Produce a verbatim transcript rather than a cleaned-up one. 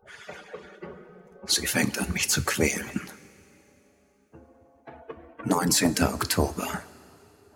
Sie fängt an, mich zu quälen. neunzehnter Oktober.